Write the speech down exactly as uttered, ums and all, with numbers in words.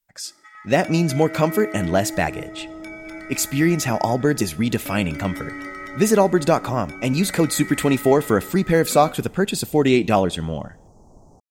That means more comfort and less baggage. Experience how Allbirds is redefining comfort. Visit allbirds dot com and use code super twenty-four for a free pair of socks with a purchase of forty-eight dollars or more.